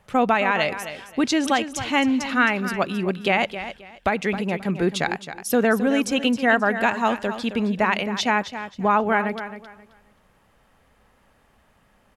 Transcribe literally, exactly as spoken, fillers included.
probiotics, probiotics which is which like, is like ten, ten times what you would get, get by drinking, by drinking a, kombucha. a kombucha. So they're so really they're taking really care of our gut health. They're keeping that in check while we're on a